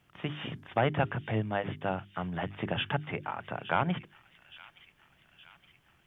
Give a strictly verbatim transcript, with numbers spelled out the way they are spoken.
zweiter Kapellmeister am Leipziger Stadttheater. Gar nicht